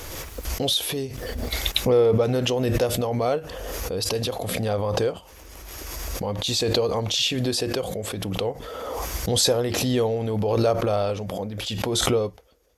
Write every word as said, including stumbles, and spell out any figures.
on se fait euh, bah, notre journée de taf normale, euh, c'est-à-dire qu'on finit à vingt heures. Bon, un petit sept heures, un petit chiffre de sept heures qu'on fait tout le temps. On sert les clients, on est au bord de la plage, on prend des petites pauses clopes.